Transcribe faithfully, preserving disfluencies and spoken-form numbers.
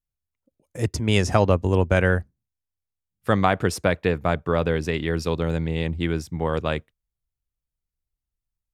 it to me has held up a little better. From my perspective, my brother is eight years older than me, and he was more like